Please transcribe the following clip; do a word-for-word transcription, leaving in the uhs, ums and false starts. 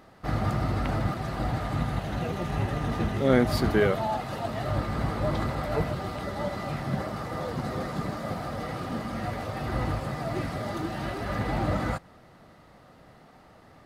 Ouais, c'était... Euh...